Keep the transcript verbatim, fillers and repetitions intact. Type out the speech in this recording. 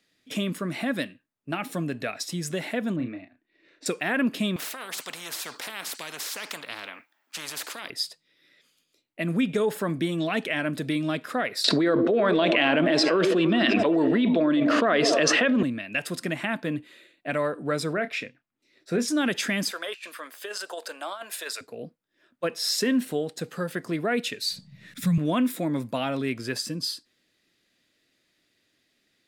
came from heaven, not from the dust. He's the heavenly man. So Adam came first, but he is surpassed by the second Adam, Jesus Christ. And we go from being like Adam to being like Christ. We are born like Adam as earthly men, but we're reborn in Christ as heavenly men. That's what's going to happen at our resurrection. So this is not a transformation from physical to non-physical, but sinful to perfectly righteous. From one form of bodily existence